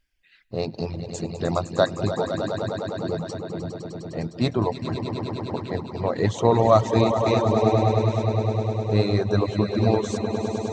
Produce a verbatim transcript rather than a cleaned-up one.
en, en temas tácticos, en títulos, porque no es solo así que eh, de los últimos